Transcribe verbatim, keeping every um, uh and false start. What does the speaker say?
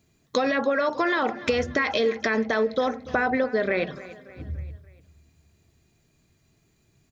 Colaboró con la orquesta el cantautor Pablo Guerrero.